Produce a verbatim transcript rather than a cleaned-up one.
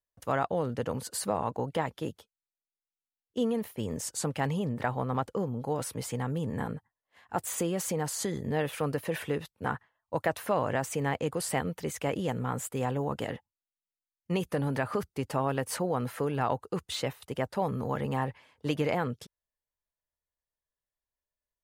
att vara ålderdomssvag och gaggig. Ingen finns som kan hindra honom att umgås med sina minnen, att se sina syner från det förflutna och att föra sina egocentriska enmansdialoger. nittonhundrasjuttiotalets hånfulla och uppkäftiga tonåringar ligger äntligen